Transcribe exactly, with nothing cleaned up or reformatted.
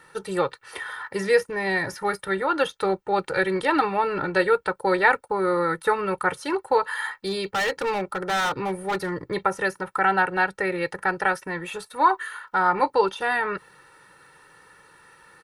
Тут йод. Известные свойства йода, что под рентгеном он дает такую яркую темную картинку, и поэтому, когда мы вводим непосредственно в коронарные артерии это контрастное вещество, а, мы получаем